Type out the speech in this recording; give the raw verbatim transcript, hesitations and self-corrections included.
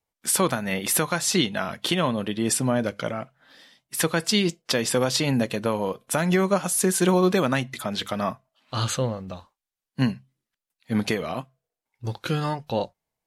そうだね、忙しいな。昨日のリリース前だから、忙しいっちゃ忙しいんだけど、残業が発生するほどではないって感じかな。あ、そうなんだ。うん。エムケー は？僕なんか、